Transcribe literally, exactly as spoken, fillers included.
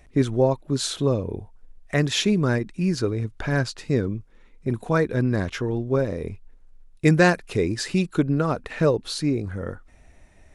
His walk was slow, and she might easily have passed him in quite a natural way. In that case he could not help seeing her.